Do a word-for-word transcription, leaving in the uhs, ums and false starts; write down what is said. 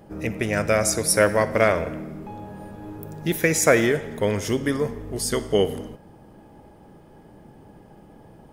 empenhada a seu servo Abraão, e fez sair com júbilo o seu povo.